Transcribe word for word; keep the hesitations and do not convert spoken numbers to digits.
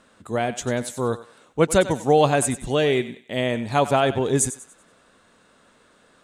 grad transfer. What type of role has he played, and how valuable is it?